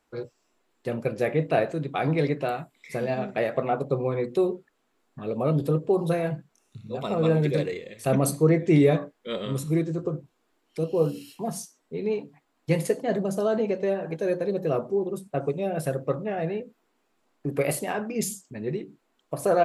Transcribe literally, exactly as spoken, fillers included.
jam kerja kita itu dipanggil kita. Misalnya kayak pernah ketemuan itu malam-malam ditelepon saya. Oh, malam-malam juga ada ya. Sama security ya. Uh-uh. Sama security itu pun telepon, Mas, ini gensetnya ada masalah nih, katanya kita dari tadi mati lampu, terus takutnya servernya ini U P S-nya habis. Nah jadi pasar